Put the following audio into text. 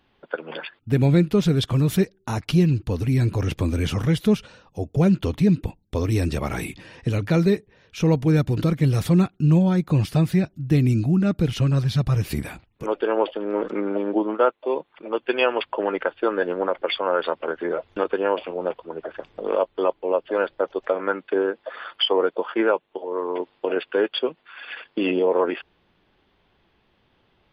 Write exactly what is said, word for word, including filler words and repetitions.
a terminar. De momento se desconoce a quién podrían corresponder esos restos o cuánto tiempo podrían llevar ahí. El alcalde solo puede apuntar que en la zona no hay constancia de ninguna persona desaparecida. No tenemos ningún dato, no teníamos comunicación de ninguna persona desaparecida, no teníamos ninguna comunicación. La, la población está totalmente sobrecogida por, por este hecho y horrorizada.